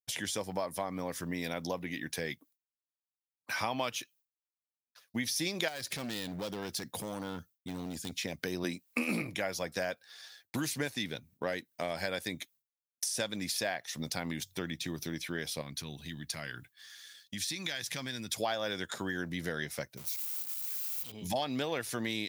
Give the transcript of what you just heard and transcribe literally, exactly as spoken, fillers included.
ask yourself about Von Miller for me, and I'd love to get your take. How much we've seen guys come in, whether it's at corner, you know, when you think Champ Bailey, guys like that, Bruce Smith even, right, uh, had, I think, seventy sacks from the time he was thirty-two or thirty-three, I saw, until he retired. You've seen guys come in in the twilight of their career and be very effective. Mm-hmm. Von Miller, for me,